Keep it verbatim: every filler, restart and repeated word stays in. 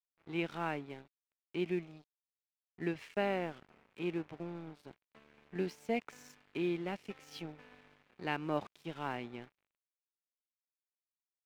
les rails et le lit, le fer et le bronze, le sexe et l'affection, la mort qui raille.